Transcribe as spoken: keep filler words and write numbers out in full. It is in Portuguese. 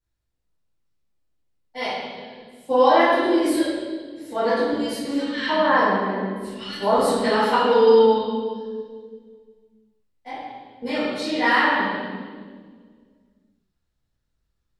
Fora tudo isso, fora tudo isso que me falaram, né? Fora isso que ela falou. É, meu, tiraram.